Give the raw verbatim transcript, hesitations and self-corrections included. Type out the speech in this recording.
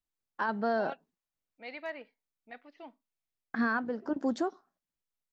अब। और मेरी बारी। मैं पूछूं। हाँ बिल्कुल पूछो।